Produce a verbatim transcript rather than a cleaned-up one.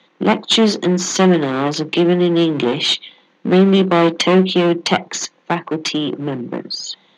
Lectures and seminars are given in English, mainly by Tokyo Tech's faculty members.